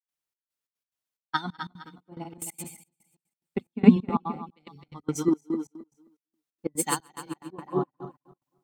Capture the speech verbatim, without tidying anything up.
Amo per quella che sei, perché ogni uomo è un modo suo, esatto, di tuo corpo.